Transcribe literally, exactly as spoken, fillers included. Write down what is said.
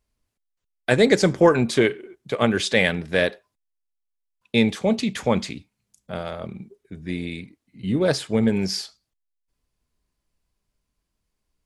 I think it's important to, to understand that in twenty twenty, um, the U S women's